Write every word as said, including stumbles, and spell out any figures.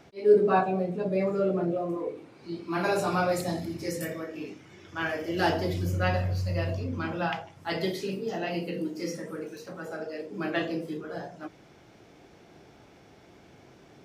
ఏలూరు పార్లమెంట్లో వేముడోలు మండలంలో ఈ మండల సమావేశానికి ఇచ్చేసినటువంటి మన జిల్లా అధ్యక్షులు సుధాకర్ కృష్ణ గారికి, మండల అధ్యక్షులకి, అలాగే ఇక్కడికి వచ్చేసినటువంటి కృష్ణప్రసాద్ గారికి, మండల టీంకి కూడా